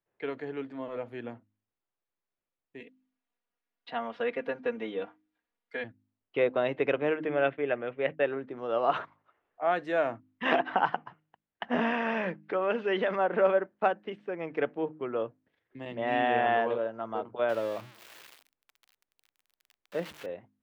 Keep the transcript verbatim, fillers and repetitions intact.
Creo que es el último de la fila. Sí. Chamo, ¿sabes qué te entendí yo? ¿Qué? Que cuando dijiste creo que es el último de la fila, me fui hasta el último de abajo. Ah, ya. ¿Cómo se llama Robert Pattinson en Crepúsculo? Men, ni idea, lo voy a- Mierda, no me acuerdo. Este.